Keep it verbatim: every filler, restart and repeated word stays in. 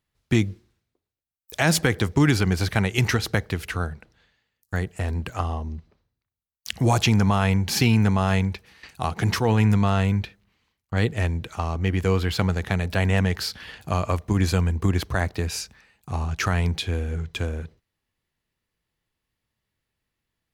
big aspect of Buddhism is this kind of introspective turn, right? And um, watching the mind, seeing the mind, uh, controlling the mind, right? And uh, maybe those are some of the kind of dynamics uh, of Buddhism and Buddhist practice, uh, trying to to